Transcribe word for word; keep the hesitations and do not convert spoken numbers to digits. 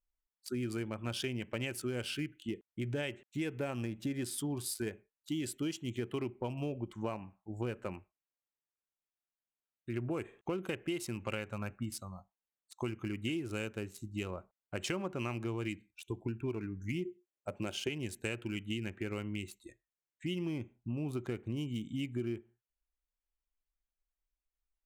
свои взаимоотношения, понять свои ошибки и дать те данные, те ресурсы, те источники, которые помогут вам в этом. Любовь. Сколько песен про это написано, сколько людей за это отсидело. О чем это нам говорит? Что культура любви, отношений стоят у людей на первом месте. Фильмы, музыка, книги, игры.